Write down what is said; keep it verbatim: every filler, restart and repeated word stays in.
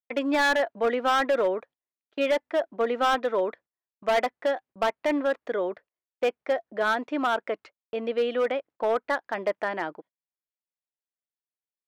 പടിഞ്ഞാറ് boulevard road, കിഴക്ക് boulevard road, വടക്ക് ബട്ടൺവർത്ത് റോഡ്, തെക്ക് ഗാന്ധി മാർക്കറ്റ് എന്നിവയിലൂടെ കോട്ട കണ്ടെത്താനാകും.